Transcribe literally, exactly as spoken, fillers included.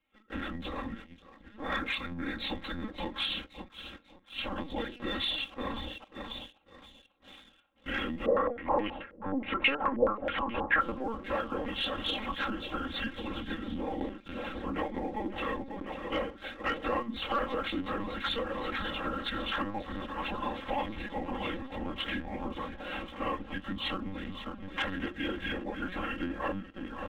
and um, I actually made something that looks sort of like this. Uh, and uh, I was the checkered board, the checkered board background is sense for transparency for those who didn't know or don't know about that. I've done I've actually done like set out the transparency. I was kind of hoping that sort of fun overlay with the words game over, but um, you can certainly certainly kind of get the idea of what you're trying to do. I'm,